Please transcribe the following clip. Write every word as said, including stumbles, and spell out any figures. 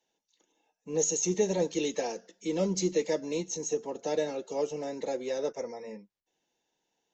Necessite tranquil·litat i no em gite cap nit sense portar en el cos una enrabiada permanent.